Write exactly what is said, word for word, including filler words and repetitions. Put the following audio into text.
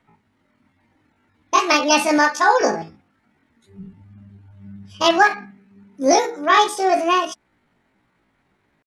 That might mess him up totally. And what Luke writes to his next